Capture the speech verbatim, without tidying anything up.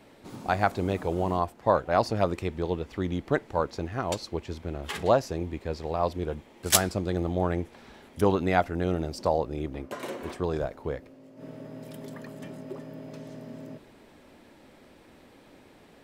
I have to make a one-off part. I also have the capability to three D print parts in-house, which has been a blessing because it allows me to design something in the morning, build it in the afternoon, and install it in the evening. It's really that quick.